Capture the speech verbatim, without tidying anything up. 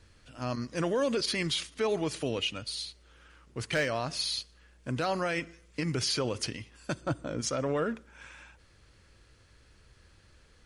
Um, in a world that seems filled with foolishness, with chaos, and downright imbecility. Is that a word?